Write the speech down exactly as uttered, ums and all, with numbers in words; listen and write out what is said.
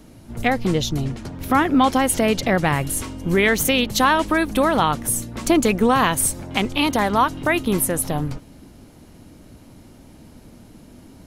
air conditioning, front multi-stage airbags, rear seat child-proof door locks, tinted glass, and anti-lock braking system.